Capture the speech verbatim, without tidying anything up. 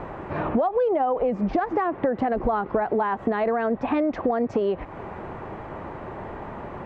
What we know is just after ten o'clock last night, around ten twenty,